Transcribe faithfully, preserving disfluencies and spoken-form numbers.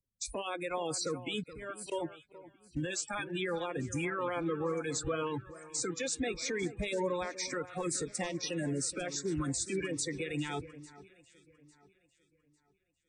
fog at all, so be careful. This time of year, a lot of deer are on the road as well. So just make sure you pay a little extra close attention, and especially when students are getting out.